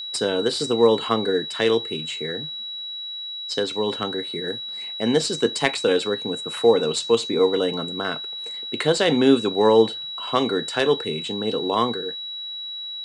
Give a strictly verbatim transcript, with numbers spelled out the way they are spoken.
So this is the World Hunger title page here. It says World Hunger here. And this is the text that I was working with before that was supposed to be overlaying on the map. Because I moved the World Hunger title page and made it longer,